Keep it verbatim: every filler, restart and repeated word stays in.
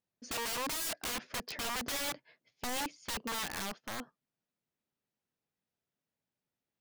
He was a member of Fraternidad Phi Sigma Alpha.